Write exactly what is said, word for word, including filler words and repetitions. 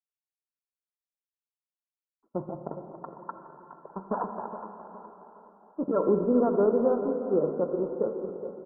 Não, Os Vingadores eu assisti, acho que é por isso que eu assisti.